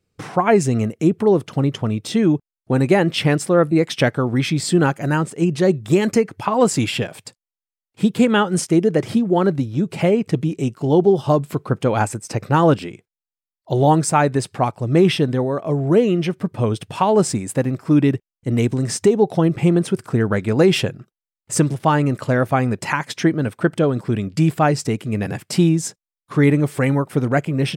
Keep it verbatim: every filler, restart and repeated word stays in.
prizing in April of twenty twenty-two, when again Chancellor of the Exchequer Rishi Sunak announced a gigantic policy shift. He came out and stated that he wanted the U K to be a global hub for crypto assets technology. Alongside this proclamation, there were a range of proposed policies that included enabling stablecoin payments with clear regulation, simplifying and clarifying the tax treatment of crypto, including DeFi, staking, and N F Ts, creating a framework for the recognition